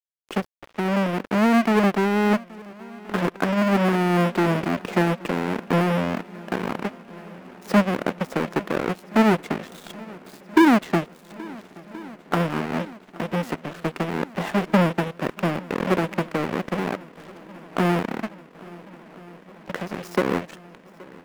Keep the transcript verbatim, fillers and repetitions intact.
just found my own D and D. Um, I have my own D and D character in uh, several episodes ago. Spirituals. Spirituals. Uh, I basically forget everything about that character, but I could go look it up. Um, because I saved